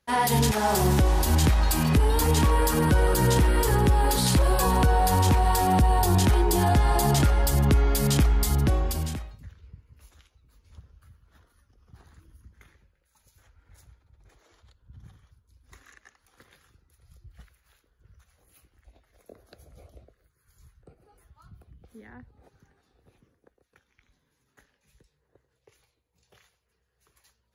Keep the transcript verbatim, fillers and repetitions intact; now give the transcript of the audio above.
I don't know. Yeah.